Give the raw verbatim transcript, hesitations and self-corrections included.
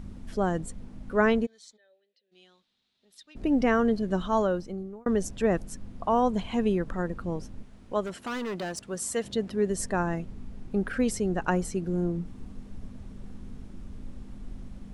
floods, grinding the snow into meal, and sweeping down into the hollows in enormous drifts all the heavier particles, while the finer dust was sifted through the sky, increasing the icy gloom.